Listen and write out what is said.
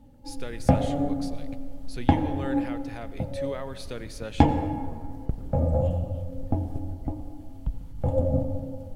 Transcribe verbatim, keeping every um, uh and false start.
study session looks like. So you will learn how to have a two-hour study session